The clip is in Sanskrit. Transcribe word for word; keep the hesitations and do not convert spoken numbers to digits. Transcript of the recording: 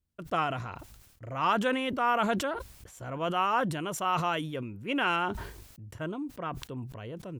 कार्यकर्तारः राजनेतारः च सर्वदा जनसाहाय्यं विना धनं प्राप्तुं प्रयतन्ते।